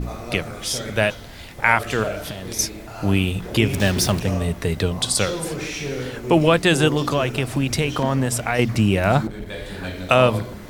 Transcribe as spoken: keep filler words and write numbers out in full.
givers, that after an event, we give them something that they don't deserve. But what does it look like if we take on this idea of